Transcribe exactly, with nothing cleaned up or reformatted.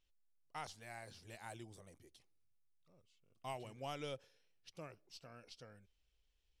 Ah, je voulais, je voulais aller aux Olympiques. Ah, shit. Ah ouais, moi, là, j'étais un, j'étais un, j'étais un